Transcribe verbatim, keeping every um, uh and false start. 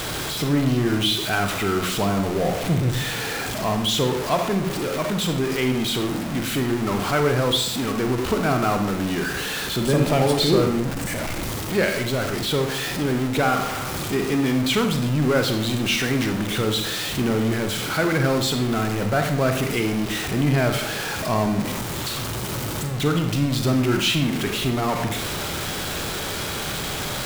three years after Fly on the Wall. Mm-hmm. um, so up in up until the eighties, so you figure, you know, Highway House, you know, they were putting out an album every year. So then Sometimes all of a sudden, yeah. yeah, exactly. So you know, you got. In, in terms of the U S, it was even stranger because, you know, you have Highway to Hell in seventy-nine, you have Back in Black in eighty, and you have um, Dirty Deeds Done Dirt Cheap that came out because